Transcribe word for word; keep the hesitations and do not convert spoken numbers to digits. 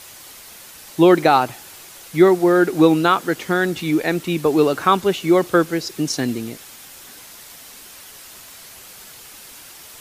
Lord God, your word will not return to you empty, but will accomplish your purpose in sending it.